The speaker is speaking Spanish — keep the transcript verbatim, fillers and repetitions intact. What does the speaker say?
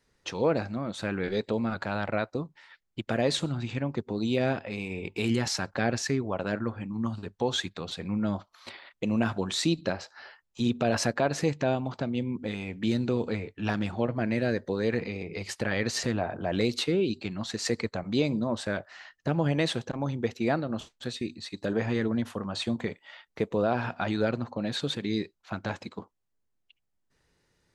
ocho horas, ¿no? O sea, el bebé toma a cada rato. Y para eso nos dijeron que podía eh, ella sacarse y guardarlos en unos depósitos, en unos, en unas bolsitas. Y para sacarse estábamos también eh, viendo eh, la mejor manera de poder eh, extraerse la, la leche y que no se seque también, ¿no? O sea, estamos en eso, estamos investigando. No sé si, si tal vez hay alguna información que, que puedas ayudarnos con eso, sería fantástico.